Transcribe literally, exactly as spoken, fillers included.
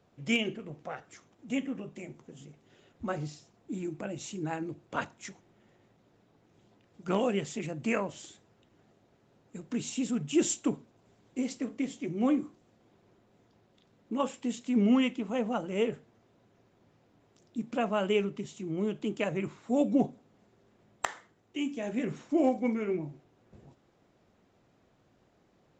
dentro do pátio, dentro do templo, quer dizer, mas iam para ensinar no pátio. Glória seja Deus! Eu preciso disto. Este é o testemunho. Nosso testemunho é que vai valer. E para valer o testemunho tem que haver fogo. Tem que haver fogo, meu irmão.